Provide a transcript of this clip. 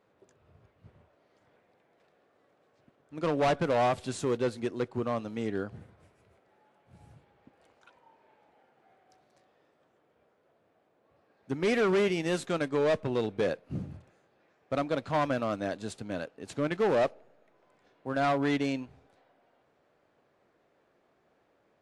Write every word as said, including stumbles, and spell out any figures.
I'm going to wipe it off just so it doesn't get liquid on the meter. The meter reading is going to go up a little bit, but I'm going to comment on that in just a minute. It's going to go up. We're now reading